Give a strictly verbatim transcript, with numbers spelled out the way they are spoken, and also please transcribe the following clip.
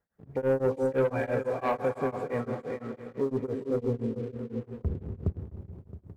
Both still has offices in Uberlingen.